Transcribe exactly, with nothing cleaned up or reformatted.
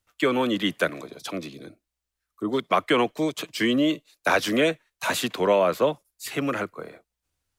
맡겨놓은 일이 있다는 거죠. 정직이는. 그리고 맡겨놓고 주인이 나중에 다시 돌아와서 셈을 할 거예요.